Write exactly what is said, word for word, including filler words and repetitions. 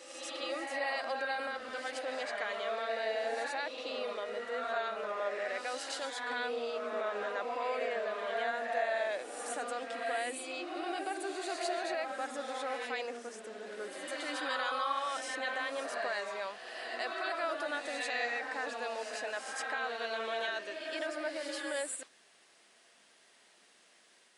Gdzie od rana budowaliśmy mieszkanie. Mamy leżaki, mamy dywan, mamy regał z książkami, mamy napoje, lemoniadę, sadzonki poezji. Mamy bardzo dużo książek, bardzo dużo fajnych, pozytywnych ludzi. Zaczęliśmy rano śniadaniem z poezją. Polegało to na tym, że każdy mógł się napić kawy, lemoniady i rozmawialiśmy z